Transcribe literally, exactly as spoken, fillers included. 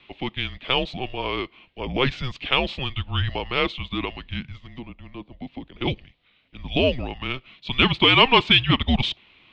a fucking counselor, my my licensed counseling degree, my master's that I'm gonna get isn't gonna do nothing but fucking help me in the long run, man. So never start. And I'm not saying you have to go to school.